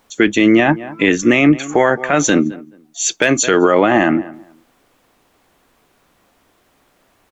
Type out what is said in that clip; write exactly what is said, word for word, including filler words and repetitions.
Virginia is named for a cousin, Spencer Rowan.